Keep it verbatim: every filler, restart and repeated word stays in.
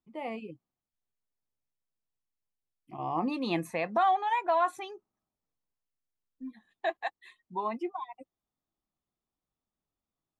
Ideia. Ó, menino, você é bom no negócio, hein? Bom demais.